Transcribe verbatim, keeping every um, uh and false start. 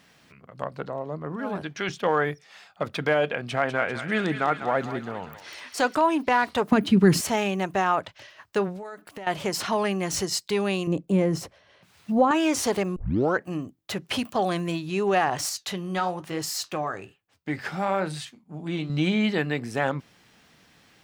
about the Dalai Lama. Really, the true story of Tibet and China is really not widely known. So going back to what you were saying about the work that His Holiness is doing is, why is it important to people in the U S to know this story? Because we need an example